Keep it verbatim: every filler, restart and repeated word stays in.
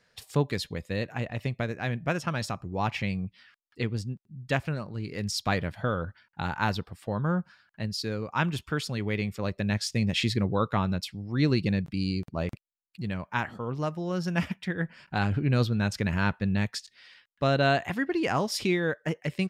focus with it. I, I think by the I mean by the time I stopped watching, it was definitely in spite of her uh, as a performer. And so I'm just personally waiting for like the next thing that she's going to work on that's really going to be like, you know, at her level as an actor. Uh, who knows when that's going to happen next. But uh, everybody else here, I, I think